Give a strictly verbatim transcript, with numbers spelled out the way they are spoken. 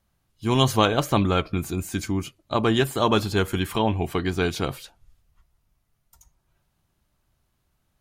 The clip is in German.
Jonas war erst am Leibniz-Institut, aber jetzt arbeitet er für die Fraunhofer Gesellschaft.